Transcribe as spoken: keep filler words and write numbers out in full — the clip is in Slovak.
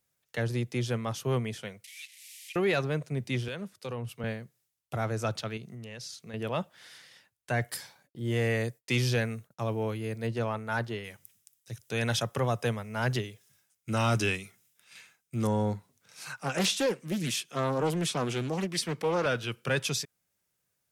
Každý týždeň má svoju myšlienku. Prvý adventný týždeň, v ktorom sme práve začali dnes, nedeľa, tak je týždeň, alebo je nedeľa nádeje. Tak to je naša prvá téma, nádej. Nádej. No a ešte, vidíš, rozmýšľam, že mohli by sme povedať, že prečo si